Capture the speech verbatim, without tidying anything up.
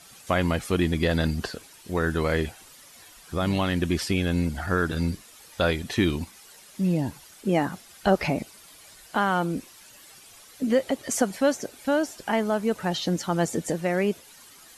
find my footing again, and where do I, because I'm wanting to be seen and heard and valued too. Yeah. Yeah. Okay. Um, the, so first, first, I love your question, Thomas. It's a very